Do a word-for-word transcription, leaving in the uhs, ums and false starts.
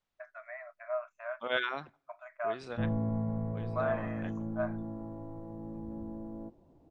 também não tem nada certo. É, Complicado. pois é, pois é, mano. É Mas, é.